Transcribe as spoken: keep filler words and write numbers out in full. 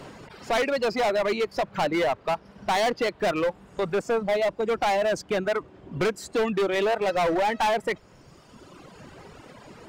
Side में जैसे आता है भाई एक सब खाली है आपका। टायर चेक कर लो तो दिस इज भाई आपका जो टायर है इसके अंदर ब्रिजस्टोन ड्यूरेलर लगा हुआ है। टायर से